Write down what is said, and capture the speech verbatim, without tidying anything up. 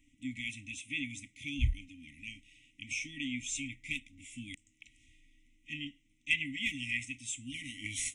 you guys in this video is the color of the water. Now, I'm sure that you've seen a cup before, and you, and you realize that this water is